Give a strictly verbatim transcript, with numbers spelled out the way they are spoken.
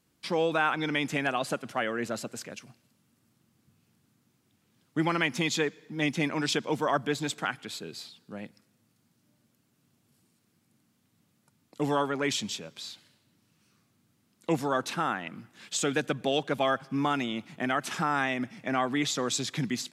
control that. I'm going to maintain that. I'll set the priorities. I'll set the schedule. We want to maintain, maintain ownership over our business practices, right? Over our relationships, over our time, so that the bulk of our money and our time and our resources can be spent